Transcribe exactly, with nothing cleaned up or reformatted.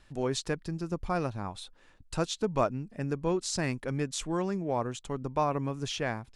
The boy stepped into the pilot house, touched a button, and the boat sank amid swirling waters toward the bottom of the shaft.